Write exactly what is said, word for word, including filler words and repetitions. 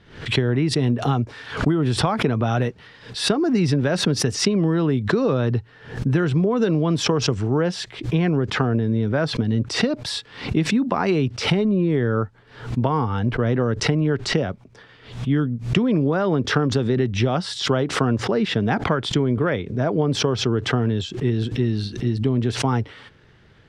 securities. And um, we were just talking about it. Some of these investments that seem really good, there's more than one source of risk and return in the investment. And tips, if you buy a ten-year bond, right, or a ten-year tip, you're doing well in terms of it adjusts, right, for inflation. That part's doing great. That one source of return is is is is doing just fine.